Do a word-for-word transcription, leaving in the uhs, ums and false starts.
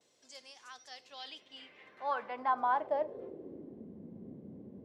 जने आकर ट्रॉली की और डंडा मारकर